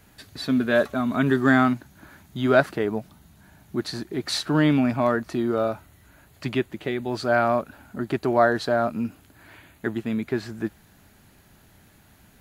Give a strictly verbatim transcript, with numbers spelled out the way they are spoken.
some of that um, underground U F cable, which is extremely hard to uh, to get the cables out or get the wires out and everything because of the